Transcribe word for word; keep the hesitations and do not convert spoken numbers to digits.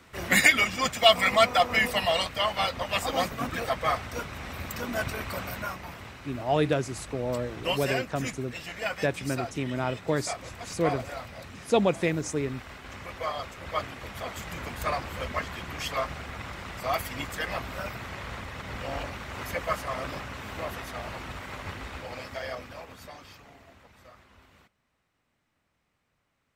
Mais le jour où tu vas vraiment taper une femme à l'autre, on va, on va se demander de ta part. You know, all he does is score, whether it comes to the detriment of the team or not. Of course, sort of, somewhat famously in.